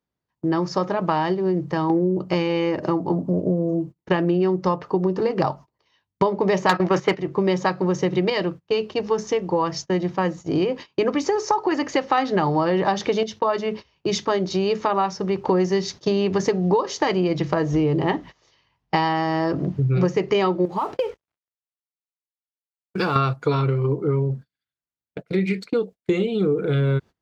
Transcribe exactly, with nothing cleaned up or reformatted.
Não só trabalho, então, eh, um um pra mim é um tópico muito legal. Vamos conversar com você pri começar com você primeiro? O que que você gosta de fazer? E não precisa só coisa que você faz não, a acho que a gente pode expandir e falar sobre coisas que você gostaria de fazer, né. Ah, Uhum. você tem algum hobby? Ah, claro, eu eu acredito que eu tenho, eh